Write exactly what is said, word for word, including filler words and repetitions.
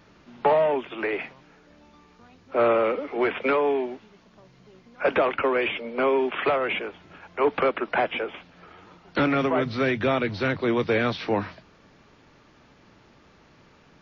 baldly, uh, with no adulteration, no flourishes, no purple patches. In other words, they got exactly what they asked for.